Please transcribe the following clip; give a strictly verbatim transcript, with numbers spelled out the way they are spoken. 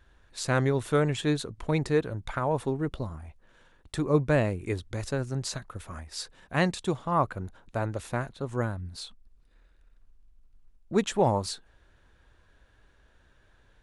Samuel furnishes a pointed and powerful reply. To obey is better than sacrifice, and to hearken than the fat of rams. Which was,